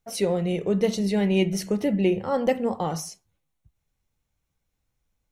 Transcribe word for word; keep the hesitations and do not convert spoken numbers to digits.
azzjoni u d-deċiżjonijiet diskutibbli għandek nuqqas.